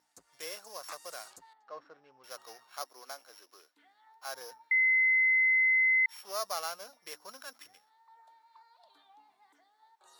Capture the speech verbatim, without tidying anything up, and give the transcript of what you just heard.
बे हौवासाफोरा गावसोरनि मुजाखौ हाब्रु नांहोजोबो आरो सुवा बालानो बेखौनो गानफिनो।